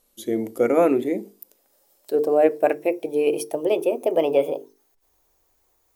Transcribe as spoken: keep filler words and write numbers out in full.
Same કરવાનું છે તો તમારે પરફેક્ટ જે સ્તંભ છે તે બની જશે.